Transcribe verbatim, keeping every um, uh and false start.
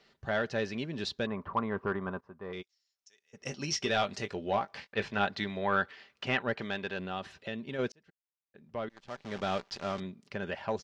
prioritizing, even just spending twenty or thirty minutes a day, to at least get out and take a walk, if not do more. Can't recommend it enough. And, you know, it's interesting, Bob, you're talking about um, kind of the health